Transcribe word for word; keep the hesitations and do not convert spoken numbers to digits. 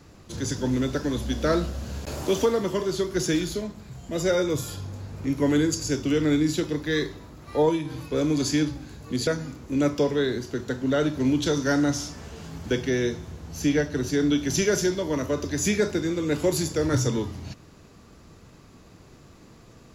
que se complementa con el hospital. Entonces fue la mejor decisión que se hizo, más allá de los inconvenientes que se tuvieron al inicio. Creo que hoy podemos decir una torre espectacular y con muchas ganas de que siga creciendo y que siga siendo Guanajuato, que siga teniendo el mejor sistema de salud.